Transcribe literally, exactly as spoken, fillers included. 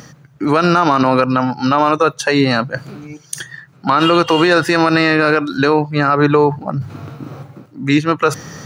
One ना मानो, अगर ना ना मानो तो अच्छा ही है यहाँ पे। मान लोगे तो भी एलसीएम वन है, अगर लो यहाँ भी लो वन, बीच में प्लस